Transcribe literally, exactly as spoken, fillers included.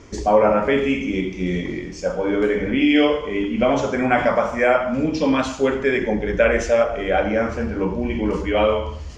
Paola Rapetti, que, que se ha podido ver en el vídeo, eh, y vamos a tener una capacidad mucho más fuerte de concretar esa eh, alianza entre lo público y lo privado